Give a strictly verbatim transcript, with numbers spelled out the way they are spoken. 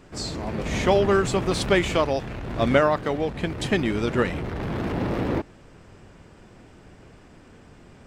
On the shoulders of the space shuttle, America will continue the dream.